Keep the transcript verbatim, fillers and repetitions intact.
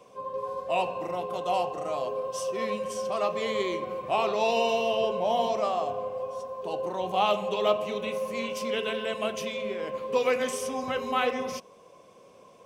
Abracadabra, Simsalabim, Alò Mora. Sto provando la più difficile delle magie, dove nessuno è mai riuscito.